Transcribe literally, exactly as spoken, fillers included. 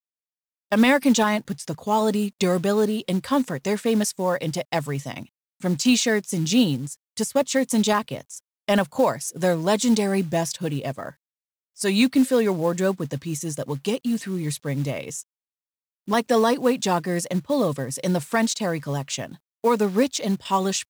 American Giant puts the quality, durability, and comfort they're famous for into everything, from t-shirts and jeans to sweatshirts and jackets, and of course, their legendary best hoodie ever. So you can fill your wardrobe with the pieces that will get you through your spring days. Like the lightweight joggers and pullovers in the French Terry collection, or the rich and polished